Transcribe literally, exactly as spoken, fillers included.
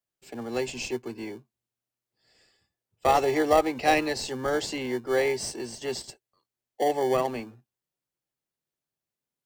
in a relationship with you. Father, your loving kindness, your mercy, your grace is just overwhelming.